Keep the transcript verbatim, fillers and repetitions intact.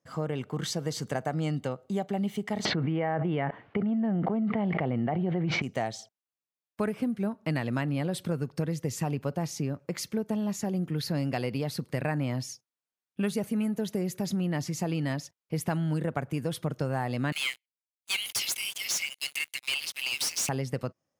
mejor el curso de su tratamiento y a planificar su día a día teniendo en cuenta el calendario de visitas. Por ejemplo, en Alemania los productores de sal y potasio explotan la sal incluso en galerías subterráneas. Los yacimientos de estas minas y salinas están muy repartidos por toda Alemania y en muchas de ellas se encuentran también las valiosas sales de potasio.